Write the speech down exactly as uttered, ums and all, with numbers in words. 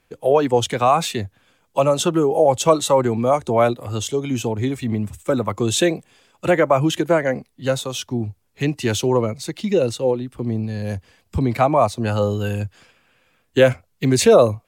over i vores garage. Og når den så blev over tolv, så var det jo mørkt overalt, og havde slukkelys over det hele, fordi mine forældre var gået i seng. Og der kan jeg bare huske, at hver gang jeg så skulle hente de her sodavand, så kiggede jeg altså over lige på min, øh, på min kammerat, som jeg havde øh, ja, inviteret